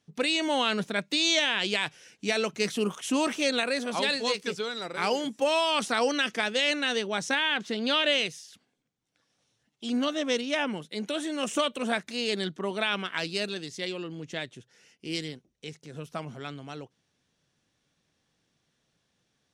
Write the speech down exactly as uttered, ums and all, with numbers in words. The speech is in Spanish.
primo, a nuestra tía y a, y a lo que sur, surge en las redes sociales. A un post de que, que se ve en las redes. A un post, a una cadena de WhatsApp, señores. Y no deberíamos. Entonces nosotros aquí en el programa, ayer le decía yo a los muchachos, miren, es que nosotros estamos hablando malo.